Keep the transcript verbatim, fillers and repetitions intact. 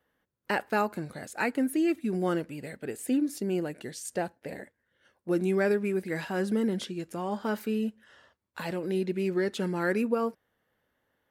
at Falcon Crest. I can see if you want to be there, but it seems to me like you're stuck there. Wouldn't you rather be with your husband? And she gets all huffy. I don't need to be rich. I'm already wealthy.